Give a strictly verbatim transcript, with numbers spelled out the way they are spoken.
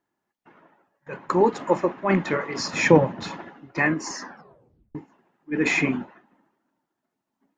The coat of a pointer is short, dense, smooth, with a sheen.